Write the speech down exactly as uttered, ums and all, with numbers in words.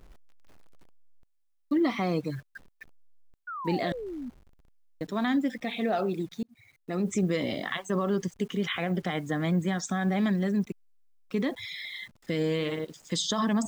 كل حاجة بالأغاني. طب أنا عندي فكرة حلوة قوي ليكي. لو انت ب... عايزة برضو تفتكري الحاجات بتاعت زمان دي، اصلا دايما لازم تك- كده في في الشهر مثلا